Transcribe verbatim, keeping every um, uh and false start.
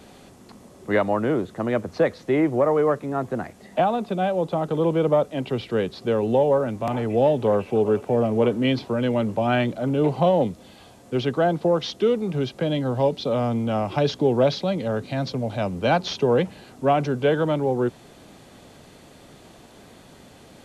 We got more news coming up at six. Steve, what are we working on tonight? Alan, tonight we'll talk a little bit about interest rates. They're lower, and Bonnie Waldorf will report on what it means for anyone buying a new home. There's a Grand Forks student who's pinning her hopes on uh, high school wrestling. Eric Hansen will have that story. Roger Degerman will report.